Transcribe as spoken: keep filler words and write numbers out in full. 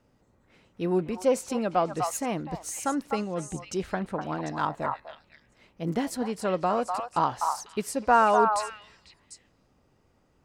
It would be tasting about the same, but something will be different from one another. And that's what it's all about, us. It's about